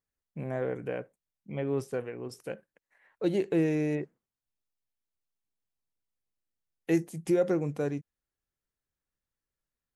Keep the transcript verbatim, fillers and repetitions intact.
La verdad. Me gusta, me gusta. Oye, eh, eh, te te iba a preguntar, ¿y